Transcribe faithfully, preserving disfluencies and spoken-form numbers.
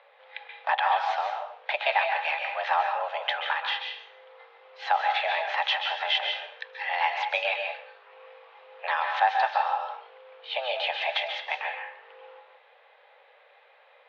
but also pick it up again without moving too much. So if you're in such a position, let's begin. Now, first of all, you need your fidget spinner.